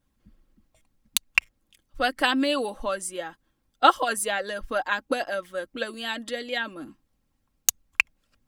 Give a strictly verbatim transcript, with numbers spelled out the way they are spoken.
Ƒe ka mee wòxɔ zia? Exɔ zia le ƒe akpe eve kple wuiadrelia me.